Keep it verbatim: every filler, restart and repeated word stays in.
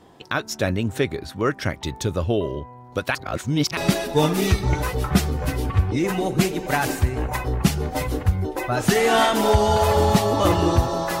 Outstanding figures were attracted to the hall, but that of Mister Comigo e morrer de prazer, fazer amor, amor.